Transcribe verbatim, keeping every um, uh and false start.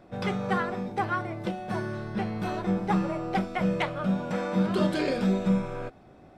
To ty!